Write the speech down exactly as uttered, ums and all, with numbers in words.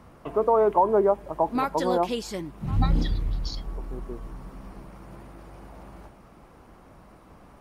Có tôi có người chưa? À, có, Mark có người location. Mark the location. Okay, okay.